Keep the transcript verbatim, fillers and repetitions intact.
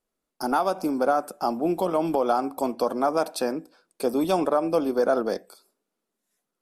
Anava timbrat amb un colom volant contornat d'argent que duia un ram d'olivera al bec.